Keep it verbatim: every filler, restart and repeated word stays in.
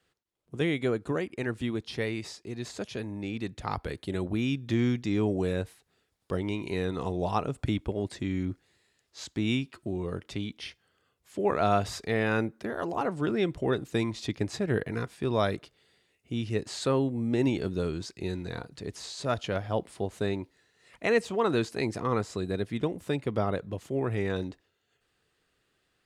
Well, there you go. A great interview with Chase. It is such a needed topic. You know, we do deal with bringing in a lot of people to speak or teach for us, and there are a lot of really important things to consider, and I feel like he hit so many of those in that. It's such a helpful thing, and it's one of those things, honestly, that if you don't think about it beforehand,